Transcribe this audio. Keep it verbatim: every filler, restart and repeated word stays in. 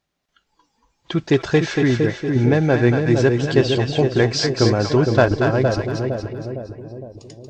Tout est très fluide, même avec des applications complexes comme un Drupal par exemple.